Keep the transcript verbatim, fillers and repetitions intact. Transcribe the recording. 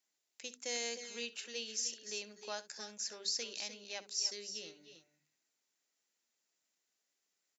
Peter Gritlis liêm qua khăn Rosie and Yap Su Yin.